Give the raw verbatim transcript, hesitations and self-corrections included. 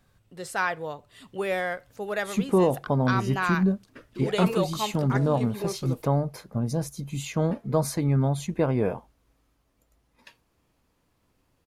the sidewalk, where for whatever reasons pendant I'm les études et imposition de normes facilitantes dans les institutions d'enseignement supérieur.